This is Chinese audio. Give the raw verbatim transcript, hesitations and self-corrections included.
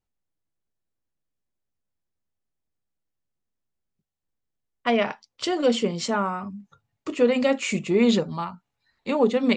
哎呀，这个选项不觉得应该取决于人吗？因为我觉得每